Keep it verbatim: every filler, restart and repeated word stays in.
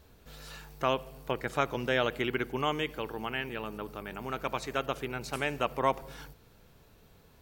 Tal pel que fa, com deia, a l'equilibri econòmic, el romanent i l'endeutament, amb una capacitat de finançament de prop